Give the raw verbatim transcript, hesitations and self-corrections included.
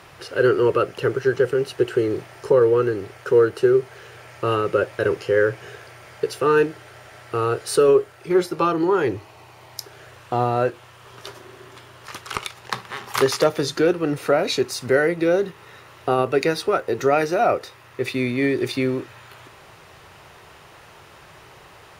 I don't know about the temperature difference between Core one and Core two, uh, but I don't care. It's fine. Uh, so here's the bottom line. Uh, this stuff is good when fresh. It's very good, uh, but guess what? It dries out if you use if you